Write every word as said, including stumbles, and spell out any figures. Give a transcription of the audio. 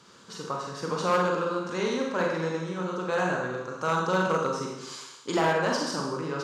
se, pasa, se pasaban la pelota entre ellos para que el enemigo no tocara la pelota. Estaban todo el rato así. Y la verdad eso es aburrido.